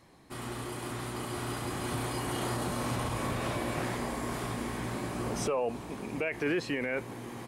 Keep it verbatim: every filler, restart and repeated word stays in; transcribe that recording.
So back to this unit,